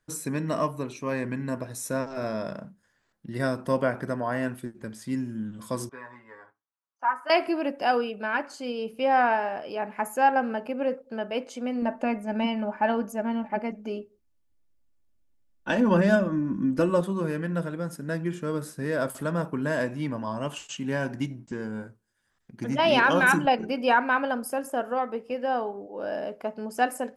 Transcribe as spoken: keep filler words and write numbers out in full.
بس منا افضل شويه، منا بحسها ليها طابع كده معين في التمثيل خاص بيها هي. بس حاساها كبرت قوي، ما عادش فيها يعني. حاساها لما كبرت ما بقتش منا بتاعت زمان وحلاوة زمان والحاجات دي. ايوه هي م- ده اللي اقصده، هي منا غالبا سنها كبير شويه، بس هي افلامها كلها قديمه، ما اعرفش ليها جديد. آه، جديد لا يا ايه عم، اه تصدق. عاملة جديد يا عم، عاملة مسلسل رعب كده، وكانت مسلسل